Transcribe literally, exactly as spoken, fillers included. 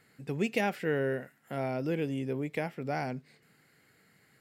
the week after, uh, literally the week after that,